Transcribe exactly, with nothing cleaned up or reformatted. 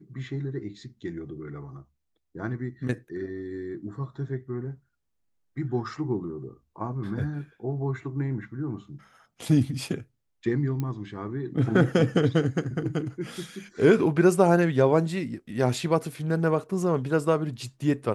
bir şeyleri eksik geliyordu böyle bana. Yani bir e, ufak tefek böyle bir boşluk oluyordu. Abi meğer o boşluk neymiş biliyor musun? Neymiş ya? Cem Yılmaz'mış abi. Evet, o biraz daha hani yabancı Yahşi Batı filmlerine baktığın zaman biraz daha böyle ciddiyet var.